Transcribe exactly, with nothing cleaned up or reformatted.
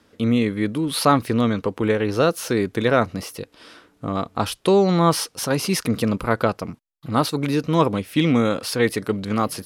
имею в виду сам феномен популяризации толерантности. А что у нас с российским кинопрокатом? У нас выглядит нормой фильмы с рейтингом двенадцать